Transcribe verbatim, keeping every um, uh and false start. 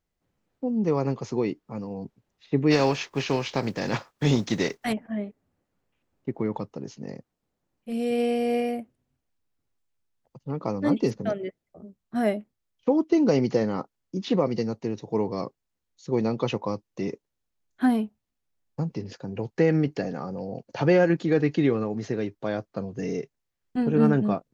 本ではなんかすごい、あの、渋谷を縮小したみたいな雰囲気ではいはい。結構良かったですね。えー、あとなんかあの、なん何ていうんですかね、したんですか？はい。商店街みたいな、市場みたいになってるところが、すごい何箇所かあって、はい。なんていうんですかね、露店みたいな、あの、食べ歩きができるようなお店がいっぱいあったので、そうんうんうん。れがなんか